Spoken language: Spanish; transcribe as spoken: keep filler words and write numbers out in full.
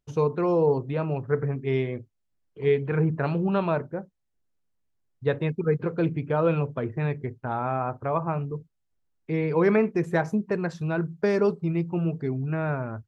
nosotros, digamos, represent- eh, eh, registramos una marca, ya tiene su registro calificado en los países en el que está trabajando. Eh, obviamente se hace internacional, pero tiene como que una,